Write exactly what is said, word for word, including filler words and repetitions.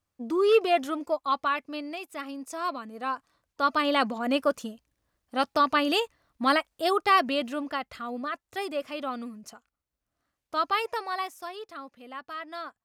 दुई बेडरुमको अपार्टमेन्ट नै चाहिन्छ भनेर तपाईँलाई भनेको थिएँ र तपाईँले मलाई एउटा बेडरुमका ठाउँ मात्रै देखाइरहनुहुन्छ। तपाईँ त मलाई सही ठाउँ फेला पार्न